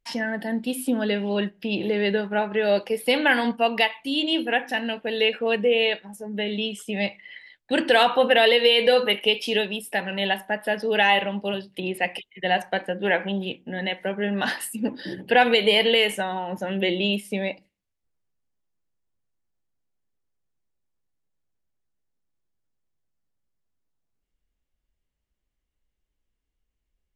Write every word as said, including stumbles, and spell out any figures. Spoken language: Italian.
affascinano tantissimo le volpi, le vedo proprio che sembrano un po' gattini, però hanno quelle code, ma sono bellissime. Purtroppo però le vedo perché ci rovistano nella spazzatura e rompono tutti i sacchetti della spazzatura, quindi non è proprio il massimo. Però a vederle sono bellissime.